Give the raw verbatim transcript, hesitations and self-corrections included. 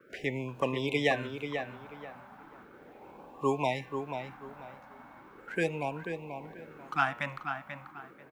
พิมพ์วันนี้หรือยังนี้หรือยังนี้หรือยังรู้ไหมรู้ไหมรู้ไหมเรื่องนั้นเรื่องนั้นกลายเป็นกลายเป็นกลายเป็น